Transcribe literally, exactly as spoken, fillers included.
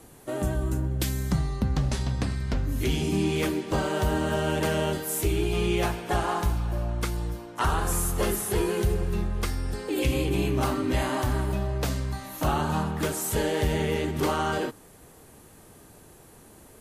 Vie împărăția ta astăzi în inima mea, facă-se doar